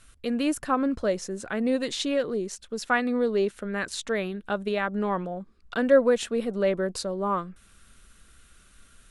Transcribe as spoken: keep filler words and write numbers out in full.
In these commonplaces, I knew that she, at least, was finding relief from that strain of the abnormal, under which we had labored so long.